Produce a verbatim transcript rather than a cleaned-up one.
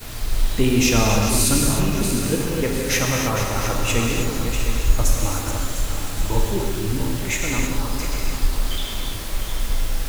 तेषां सङ्घर्षक्षमतायाः विषये अस्माकं बहु अन्वेषणं